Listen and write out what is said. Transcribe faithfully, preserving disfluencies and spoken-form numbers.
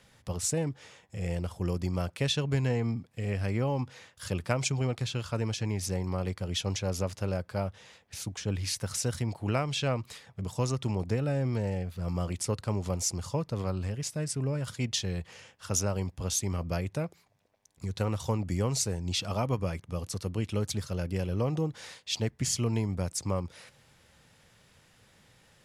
פרסם, אנחנו לא יודעים מה הקשר ביניהם היום, חלקם שומרים על קשר אחד עם השני, זיין מאליק הראשון שעזב את הלהקה, סוג של הסתכסך עם כולם שם, ובכל זאת הוא מודה להם, והמעריצות כמובן שמחות, אבל הארי סטיילס הוא לא היחיד שחזר עם פרסים הביתה, יותר נכון ביונסה נשארה בבית בארצות הברית, לא הצליחה להגיע ללונדון, שני פסלונים בעצמם,